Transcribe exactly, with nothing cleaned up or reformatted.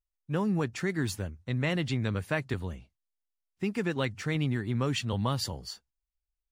knowing what triggers them, and managing them effectively. Think of it like training your emotional muscles.